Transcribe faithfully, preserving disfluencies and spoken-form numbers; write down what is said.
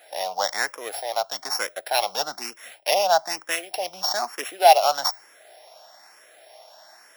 And what Erica was saying, I think it's like accountability. And I think, man, you can't be selfish. You got to understand.